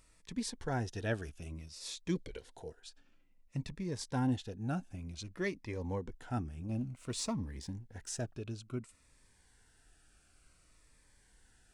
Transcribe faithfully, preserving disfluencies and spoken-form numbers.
To be surprised at everything is stupid, of course, and to be astonished at nothing is a great deal more becoming and, for some reason, accepted as good.